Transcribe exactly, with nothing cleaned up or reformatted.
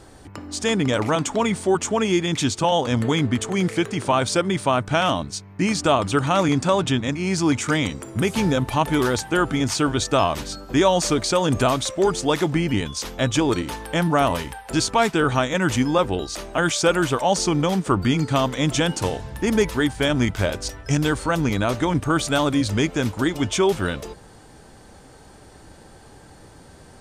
Standing at around twenty-four to twenty-eight inches tall and weighing between fifty-five to seventy-five pounds, these dogs are highly intelligent and easily trained, making them popular as therapy and service dogs. They also excel in dog sports like obedience, agility, and rally. Despite their high energy levels, Irish Setters are also known for being calm and gentle. They make great family pets, and their friendly and outgoing personalities make them great with children.